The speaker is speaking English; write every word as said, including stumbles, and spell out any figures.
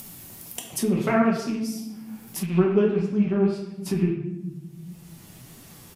to the Pharisees, to the religious leaders, to the